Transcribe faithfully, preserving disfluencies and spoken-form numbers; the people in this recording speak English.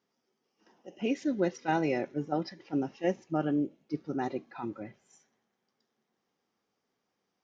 The Peace of Westphalia resulted from the first modern diplomatic congress.